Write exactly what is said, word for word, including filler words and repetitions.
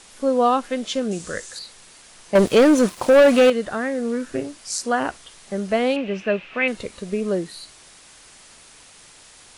flew off in chimney bricks, and ends of corrugated iron roofing slapped and banged as though frantic to be loose.